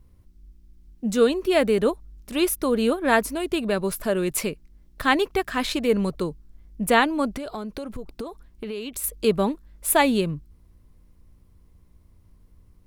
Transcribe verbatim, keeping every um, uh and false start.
জৈন্তিয়াদেরও ত্রিস্তরীয় রাজনৈতিক ব্যবস্থা রয়েছে, খানিকটা খাসিদের মতো, যার মধ্যে অন্তর্ভুক্ত রেইডস এবং সাইয়েম।